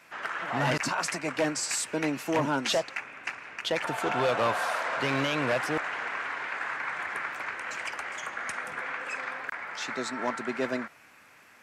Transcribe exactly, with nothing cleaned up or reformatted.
Fantastic against spinning forehands. Check, check the footwork of Ding Ning. That's it. She doesn't want to be giving